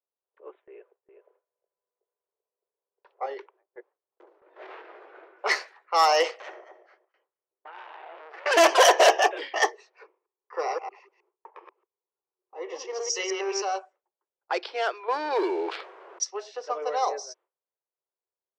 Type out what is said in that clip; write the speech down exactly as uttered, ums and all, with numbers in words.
We'll see. We'll see. Are you... Hi. Crap. Are you just gonna stay there, Seth? I can't move. Switch to something else.